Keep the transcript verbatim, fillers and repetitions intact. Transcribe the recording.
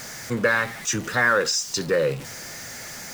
back to Paris today.